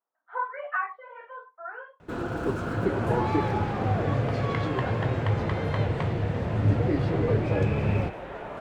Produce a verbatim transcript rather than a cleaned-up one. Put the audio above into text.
Hungry Action Hippo's fruit?